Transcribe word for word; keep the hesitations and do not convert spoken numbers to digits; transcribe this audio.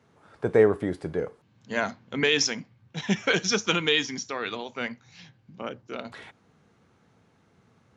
that they refuse to do. Yeah, amazing. It's just an amazing story, the whole thing. But uh...